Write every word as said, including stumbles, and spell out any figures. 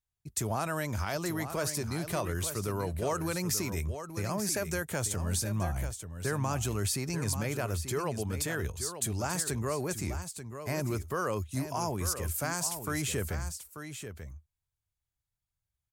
to honoring highly requested new colors for their award-winning seating, they always have their customers in mind. Their modular seating is made out of durable materials to last and grow with you. And with Burrow, you always get fast, free shipping.